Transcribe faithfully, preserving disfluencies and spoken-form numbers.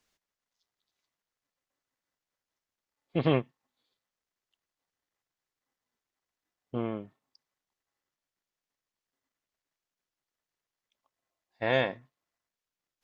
হুম। হুম। হ্যাঁ।